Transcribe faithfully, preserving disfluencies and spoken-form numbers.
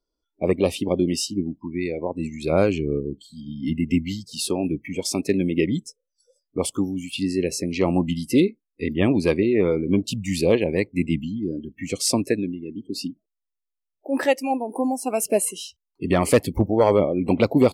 Avec la fibre à domicile, vous pouvez avoir des usages euh, qui et des débits qui sont de plusieurs centaines de mégabits. Lorsque vous utilisez la cinq G en mobilité, eh bien, vous avez euh, le même type d'usage avec des débits de plusieurs centaines de mégabits aussi. Concrètement, donc, comment ça va se passer ? Eh bien, en fait, pour pouvoir avoir, donc la couverture